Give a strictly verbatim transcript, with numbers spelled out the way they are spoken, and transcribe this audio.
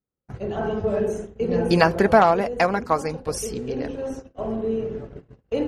In altre parole, è una cosa impossibile.